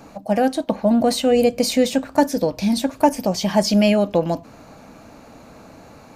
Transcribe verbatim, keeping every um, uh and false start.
これはちょっと本腰を入れて就職活動、転職活動し始めようと思っ